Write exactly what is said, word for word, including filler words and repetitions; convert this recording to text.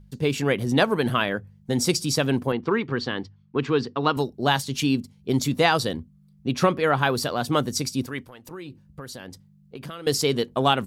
participation rate has never been higher than sixty-seven point three percent, which was a level last achieved in two thousand. The Trump-era high was set last month at sixty-three point three percent. Economists say that a lot of